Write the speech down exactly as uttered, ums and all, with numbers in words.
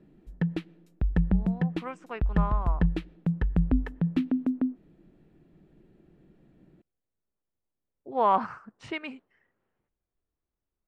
오, 그럴 수가 있구나. 우와, 취미.